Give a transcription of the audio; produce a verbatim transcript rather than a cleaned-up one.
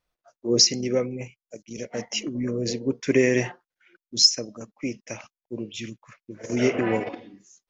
Bosenibamwe agira ati “Ubuyobozi bw'uturere busabwa kwita ku rubyiruko ruvuye Iwawa